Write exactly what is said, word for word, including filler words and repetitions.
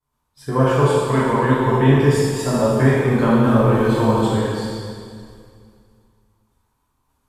Ceballos recorrió Corrientes y Santa Fe en camino de regreso a Buenos Aires.